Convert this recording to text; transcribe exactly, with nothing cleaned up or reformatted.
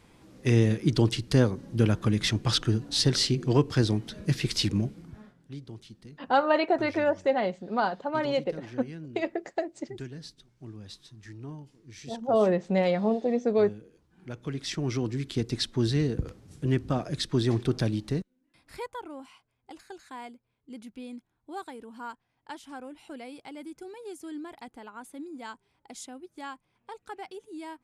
et identitaire de la collection, parce que celle-ci représente effectivement l'identité. あんまり語りはしてないですね。まあ、たまに出てるっていう感じ。De l'est en l'ouest, du nord jusqu'au sud. そうですね。いや、本当にすごい。La collection aujourd'hui qui est exposée n'est pas exposée en totalité. خيط الروح، الخلخال، الجبين وغيرها أشهر الحلي التي تميز المرأة العاصمية، الشاوية، القبائلية